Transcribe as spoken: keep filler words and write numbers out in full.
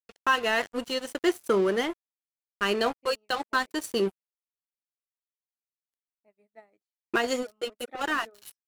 pagar o dia dessa pessoa, né? Aí não foi tão fácil assim. É verdade. Mas a gente é tem que ter coragem.